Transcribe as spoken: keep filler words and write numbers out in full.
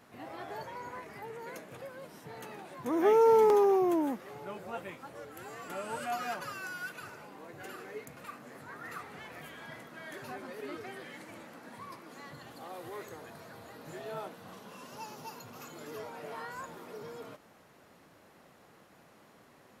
Woohoo! No flipping. No, no, no. I'll work on it. Too young.